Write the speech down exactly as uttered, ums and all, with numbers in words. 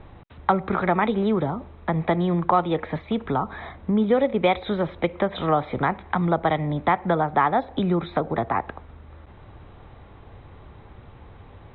El programari lliure, en tenir un codi accessible, millora diversos aspectes relacionats amb la perennitat de les dades i llur seguretat.